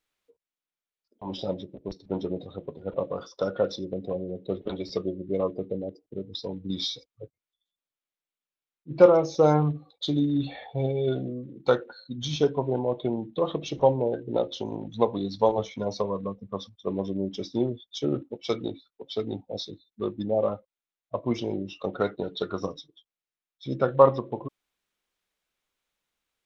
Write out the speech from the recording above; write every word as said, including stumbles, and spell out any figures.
Myślałem, że po prostu będziemy trochę po tych etapach skakać i ewentualnie ktoś będzie sobie wybierał te tematy, które mu są bliższe. Tak? I teraz, czyli tak dzisiaj powiem o tym, trochę przypomnę, na czym znowu jest wolność finansowa dla tych osób, które może nie uczestniczyły w poprzednich, poprzednich naszych webinarach, a później już konkretnie od czego zacząć. Czyli tak bardzo pokrótce.